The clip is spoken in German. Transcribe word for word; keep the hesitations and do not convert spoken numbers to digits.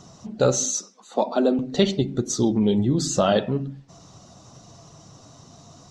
dass vor allem technikbezogene Newsseiten